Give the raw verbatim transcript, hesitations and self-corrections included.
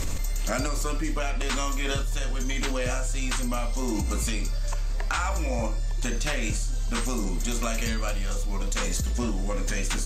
I know some people out there gonna get upset with me the way I season my food, but see, I want to taste the food just like everybody else want to taste the food, want to taste the